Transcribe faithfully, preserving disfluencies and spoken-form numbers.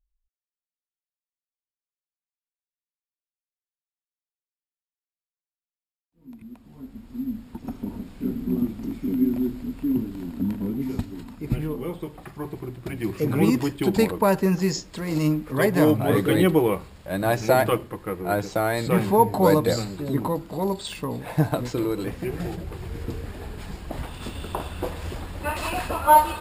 If you agreed to take part in this training, right now, and I signed, I signed before collapse, before collapse show. Absolutely.